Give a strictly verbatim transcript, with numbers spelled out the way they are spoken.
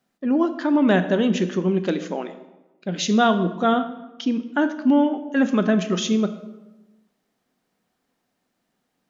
אלו רק כמה מאתרים שקשורים לקליפורניה. הרשימה ארוכה כמעט כמו אלף מאתיים ושלושים